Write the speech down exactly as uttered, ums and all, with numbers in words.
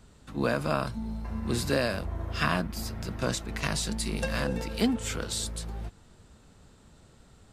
Whoever was there had the perspicacity and the interest